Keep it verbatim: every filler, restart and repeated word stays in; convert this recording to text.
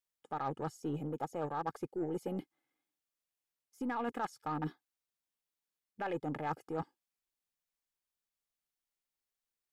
varautua siihen, mitä seuraavaksi kuulisin. Sinä olet raskaana. Välitön reaktio.